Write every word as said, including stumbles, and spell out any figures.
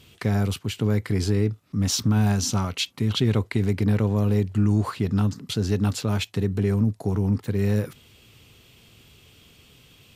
ke rozpočtové krizi. My jsme za čtyři roky vygenerovali dluh jedna, přes jedna celá čtyři bilionu korun, který je